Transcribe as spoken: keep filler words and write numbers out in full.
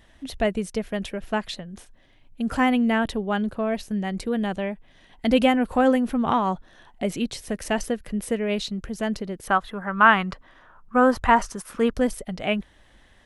by these different reflections, inclining now to one course and then to another, and again recoiling from all, as each successive consideration presented itself to her mind, Rose passed a sleepless and anxious